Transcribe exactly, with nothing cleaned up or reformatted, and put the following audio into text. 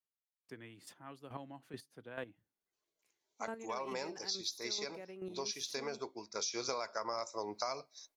Denise, how's the Home Office today? Actualment existeixen dos sistemes d'ocultació de la càmera frontal